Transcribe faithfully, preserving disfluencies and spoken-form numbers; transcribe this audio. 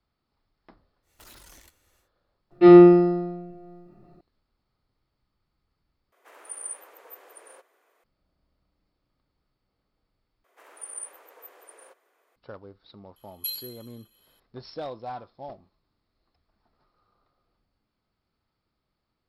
Try to wait for some more foam. See, I mean, this cell's out of foam.